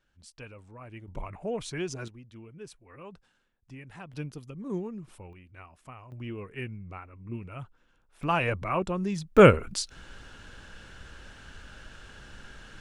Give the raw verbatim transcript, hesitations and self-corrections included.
Instead of riding upon horses as we do in this world, the inhabitants of the moon, for we now found we were in Madame Luna, fly about on these birds.